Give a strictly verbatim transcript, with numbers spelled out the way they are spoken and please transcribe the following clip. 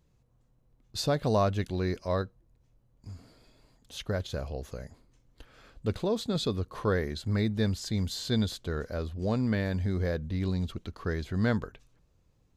Psychologically, our scratch that whole thing. The closeness of the Krays made them seem sinister, as one man who had dealings with the Krays remembered.